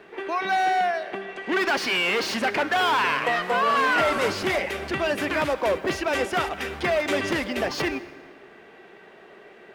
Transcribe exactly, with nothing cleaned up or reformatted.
우리 다시 시작한다. 에이비씨 초콜릿을 까먹고 피씨방에서 게임을 즐긴다. 신